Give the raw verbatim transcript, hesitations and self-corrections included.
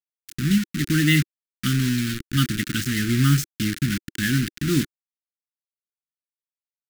ね。で、これで、あのー、後でクラスを呼びますっていう風なことをやるんだけど、